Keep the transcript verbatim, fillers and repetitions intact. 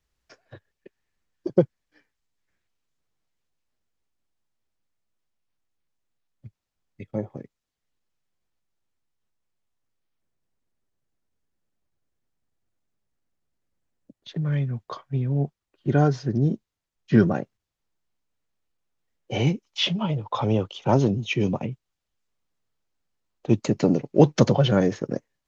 はいはいはい。いちまいの紙を切らずにじゅうまい。え ?いち 枚の紙を切らずにじゅうまいと言ってやったんだろう。折ったとかじゃないですよね。